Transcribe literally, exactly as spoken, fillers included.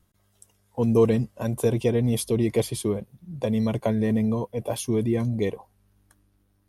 Ondoren, antzerkiaren historia ikasi zuen, Danimarkan lehenengo eta Suedian gero.